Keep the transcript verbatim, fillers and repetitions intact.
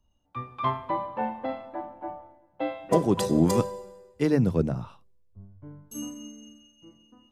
On retrouve Hélène Renard.